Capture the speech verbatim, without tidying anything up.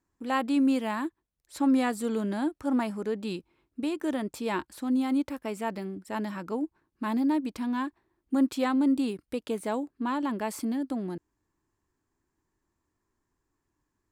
व्लादिमीरआ स'मयाजुलुनो फोरमायहरो दि बे गोरोन्थिआ सनियानि थाखाय जादों जानो हागौ मानोना बिथाङा मोनथियामोन दि पेकेजाव मा लांगासिनो दंमोन।